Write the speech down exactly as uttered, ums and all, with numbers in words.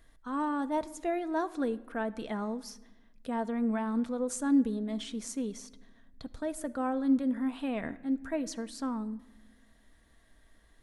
"Ah, that is very lovely!" cried the elves, gathering round little Sunbeam as she ceased, to place a garland in her hair and praise her song.